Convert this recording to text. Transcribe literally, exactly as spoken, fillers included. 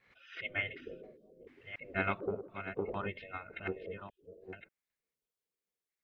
females. In the local original Latino